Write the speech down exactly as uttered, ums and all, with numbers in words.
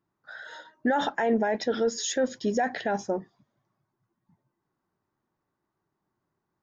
Noch ein weiteres Schiff dieser Klasse.